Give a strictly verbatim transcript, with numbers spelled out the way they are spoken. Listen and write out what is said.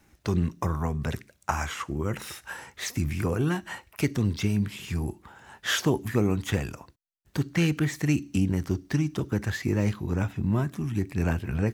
τον Ρόμπερτ Ashworth στη βιόλα και τον James Hugh στο βιολοντσέλο. Το Tapestry είναι το τρίτο κατά σειρά ηχογράφημά τους για τη Rattle Records